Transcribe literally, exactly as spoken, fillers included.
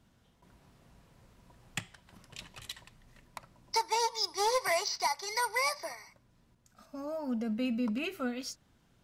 The baby beaver is stuck in the river. Oh, the baby beaver is